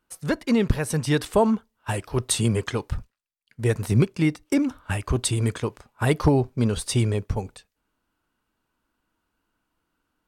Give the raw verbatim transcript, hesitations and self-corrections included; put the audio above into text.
wird Ihnen präsentiert vom Heiko Theme Club. Werden Sie Mitglied im Heiko Theme Club. heiko Theme punkt